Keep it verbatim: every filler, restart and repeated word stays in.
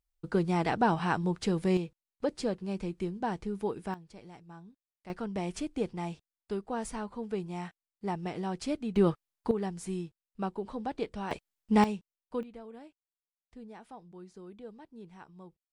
Cửa nhà đã bảo Hạ Mộc trở về, bất chợt nghe thấy tiếng bà Thư vội vàng chạy lại mắng. Cái con bé chết tiệt này, tối qua sao không về nhà, làm mẹ lo chết đi được, cô làm gì mà cũng không bắt điện thoại. Này, cô đi đâu đấy? Thư Nhã Vọng bối rối đưa mắt nhìn Hạ Mộc,